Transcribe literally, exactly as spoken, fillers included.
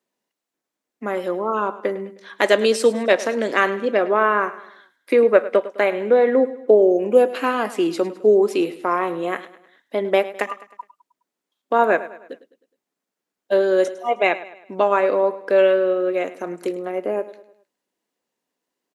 หมายถึงว่าเป็น อาจจะมีซุ้มแบบสัก หนึ่ง อันที่แบบว่า ฟีลแบบตกแต่งด้วยลูกโป่ง ด้วยผ้าสีชมพู สีฟ้า อย่างเงี้ย เป็นแบ็กกราวนด์ ว่าแบบ เออ ใช่ แบบ Boy or Girl yeah something like that